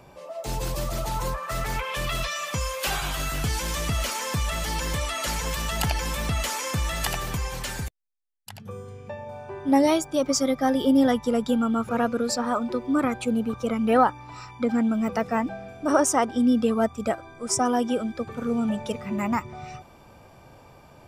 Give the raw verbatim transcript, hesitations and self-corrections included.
Nah guys, di episode kali ini lagi-lagi Mama Farah berusaha untuk meracuni pikiran Dewa dengan mengatakan bahwa saat ini Dewa tidak usah lagi untuk perlu memikirkan Nana.